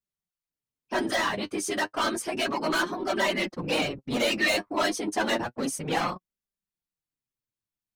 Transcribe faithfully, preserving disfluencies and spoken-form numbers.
현재 알유티씨닷컴 세계복음화 헌금라인을 통해 미래교회 후원 신청을 받고 있으며